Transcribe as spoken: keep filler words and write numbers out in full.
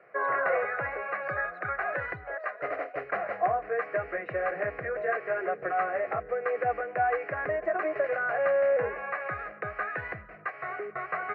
Office का pressure है, future का लफड़ा है, अपनी दबंगाई का नेचर भी तगड़ा है।